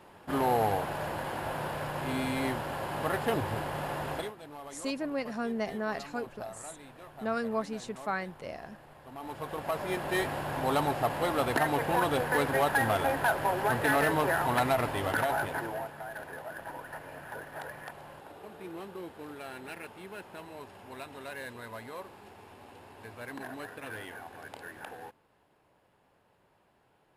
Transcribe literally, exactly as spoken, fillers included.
Stephen went home that night hopeless, knowing what he should find there. Tomamos otro paciente, volamos a Puebla, dejamos uno, después Guatemala. Continuaremos con la narrativa. Gracias. Continuando con la narrativa, estamos volando el área de Nueva York. Les daremos muestra de ello.